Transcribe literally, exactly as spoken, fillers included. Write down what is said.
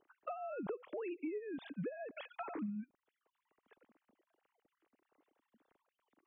Uh, the point is that, um...